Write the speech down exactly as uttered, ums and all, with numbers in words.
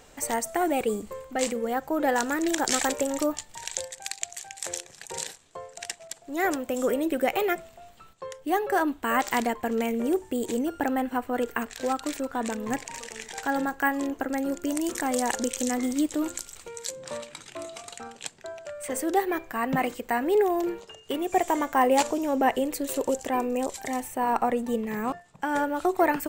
rasa strawberry. By the way, aku udah lama nih nggak makan tenggo. Nyam, tenggo ini juga enak. Yang keempat ada permen Yupi. Ini permen favorit aku, aku suka banget. Kalau makan permen Yupi ini kayak bikin nagih gitu. Sesudah makan, mari kita minum. Ini pertama kali aku nyobain susu Ultra Milk rasa original. Um, aku kurang suka